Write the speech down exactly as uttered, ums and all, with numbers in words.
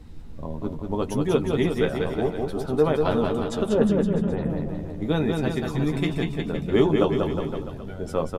어, 뭔가 준비가 돼 있어야 또 상대방의 반응을 좀 쳐줘야지. 이건 사실 커뮤니케이션이 외운다고. 그래서